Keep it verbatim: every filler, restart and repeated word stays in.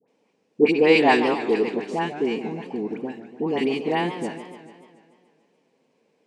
Poiché alle otto ero passate una curva, una rientranza.